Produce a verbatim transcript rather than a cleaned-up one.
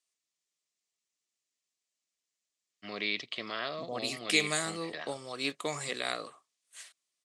¿Morir quemado o Morir morir quemado o congelado? morir congelado.